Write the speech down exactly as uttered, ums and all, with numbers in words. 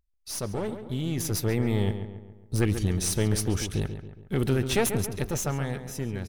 с собой и со своими зрителями, со своими слушателями. И вот эта честность — это самая сильная